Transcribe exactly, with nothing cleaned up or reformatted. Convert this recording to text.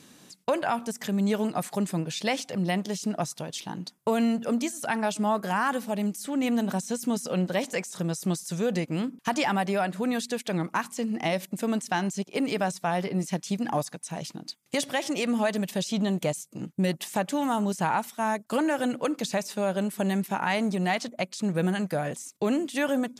Und auch Diskriminierung aufgrund von Geschlecht im ländlichen Ostdeutschland. Und um dieses Engagement gerade vor dem zunehmenden Rassismus und Rechtsextremismus zu würdigen, hat die Amadeo-Antonio-Stiftung am achtzehnten elften fünfundzwanzig in Eberswalde Initiativen ausgezeichnet. Wir sprechen eben heute mit verschiedenen Gästen. Mit Fatouma Musa Afra, Gründerin und Geschäftsführerin von dem Verein United Action Women and Girls. Und Jurymitglied